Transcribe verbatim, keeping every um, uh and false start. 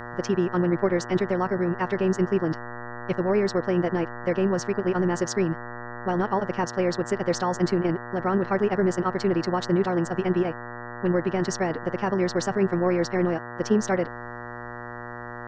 the T V on when reporters entered their locker room after games in Cleveland. If the Warriors were playing that night, their game was frequently on the massive screen. While not all of the Cavs players would sit at their stalls and tune in, LeBron would hardly ever miss an opportunity to watch the new darlings of the N B A. When word began to spread that the Cavaliers were suffering from Warriors paranoia, the team started